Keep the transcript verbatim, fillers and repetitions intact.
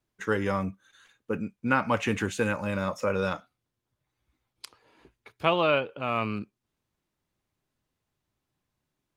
Trae Young, but not much interest in Atlanta outside of that. Capella, um,